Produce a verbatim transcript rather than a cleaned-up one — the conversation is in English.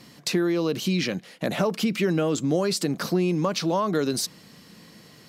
bacterial adhesion and help keep your nose moist and clean much longer than